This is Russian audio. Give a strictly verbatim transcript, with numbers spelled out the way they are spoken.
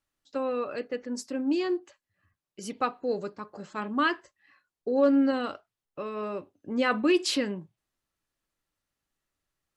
что этот инструмент, Зиппопо, вот такой формат, он э, необычен